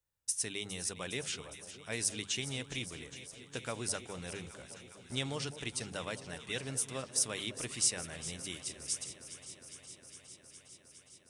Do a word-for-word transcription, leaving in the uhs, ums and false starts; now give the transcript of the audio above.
Исцеление заболевшего, а извлечение прибыли – таковы законы рынка, не может претендовать на первенство в своей профессиональной деятельности.